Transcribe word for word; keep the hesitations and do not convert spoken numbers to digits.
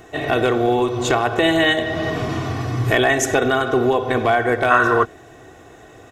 अगर वो चाहते हैं अलायंस करना तो वो अपने बायोडाटा और